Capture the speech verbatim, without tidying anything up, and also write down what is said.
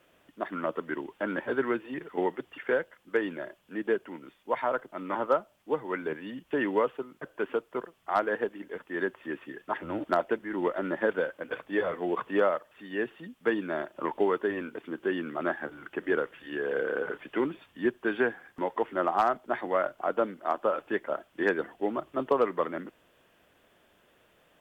نحن نعتبر أن هذا الوزير هو باتفاق بين نداء تونس وحركة النهضة، وهو الذي سيواصل التستر على هذه الاختيارات السياسية. نحن نعتبر أن هذا الاختيار هو اختيار سياسي بين القوتين الاثنتين معناها الكبيرة في في تونس. يتجه موقفنا العام نحو عدم إعطاء ثقة لهذه الحكومة. ننتظر البرنامج.